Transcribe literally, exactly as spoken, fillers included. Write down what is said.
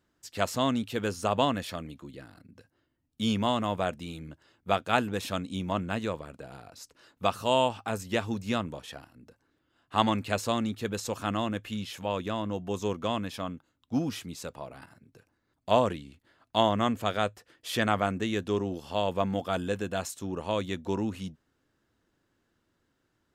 کسانی که به زبانشان میگویند ایمان آوردیم و قلبشان ایمان نیاورده است و خواه از یهودیان باشند، همان کسانی که به سخنان پیشوایان و بزرگانشان گوش می سپارند. آری، آنان فقط شنونده دروغها و مقلد دستورهای گروهی